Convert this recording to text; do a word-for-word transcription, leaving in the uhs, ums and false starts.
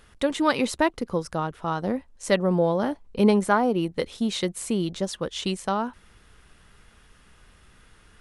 "Don't you want your spectacles, godfather?" said Romola, in anxiety that he should see just what she saw.